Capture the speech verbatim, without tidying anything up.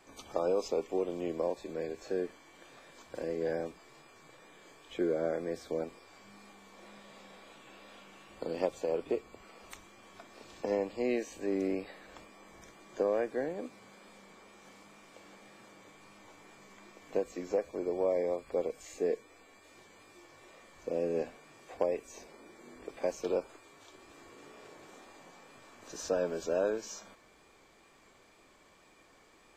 I also bought a new multimeter too, a um, true R M S one, and it helps out a bit. And here's the diagram. That's exactly the way I've got it set. So the plates, capacitor, it's the same as those.